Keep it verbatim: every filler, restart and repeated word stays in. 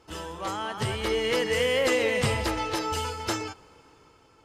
જોવા જઈએ રે